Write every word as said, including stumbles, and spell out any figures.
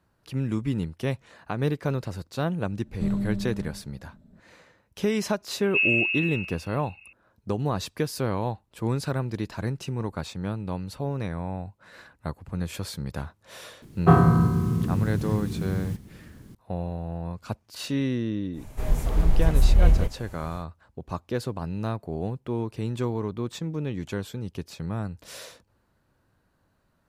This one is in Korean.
김루비님께 아메리카노 다섯 잔 람디페이로 음. 결제해드렸습니다. 케이 사칠오일님께서요. 너무 아쉽겠어요. 좋은 사람들이 다른 팀으로 가시면 너무 서운해요. 라고 보내주셨습니다. 음, 아무래도 이제 어, 같이 함께하는 시간 자체가 뭐 밖에서 만나고 또 개인적으로도 친분을 유지할 수는 있겠지만